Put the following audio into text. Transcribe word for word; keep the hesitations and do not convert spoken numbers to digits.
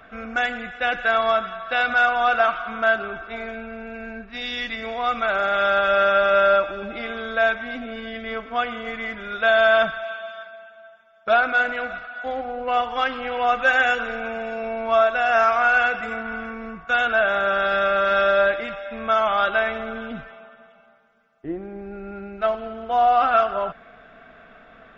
الميتة والدم ولحم الخنزير وما أهل به لغير الله فمن اضطر غير باغ ولا عاد فلا إثم عليه إن الله غفور